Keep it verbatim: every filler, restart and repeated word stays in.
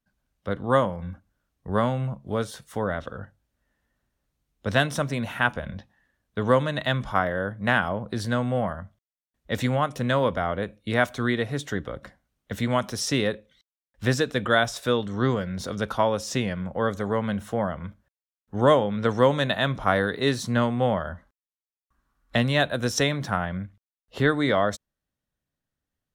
But Rome, Rome was forever. But then something happened. The Roman Empire now is no more. If you want to know about it, you have to read a history book. If you want to see it, visit the grass-filled ruins of the Colosseum or of the Roman Forum. Rome, the Roman Empire, is no more. And yet, at the same time, here we are.